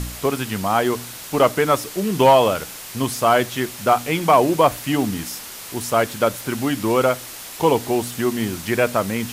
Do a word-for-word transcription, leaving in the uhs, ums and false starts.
quatorze de maio, por apenas um dólar no site da Embaúba Filmes. O site da distribuidora colocou os filmes diretamente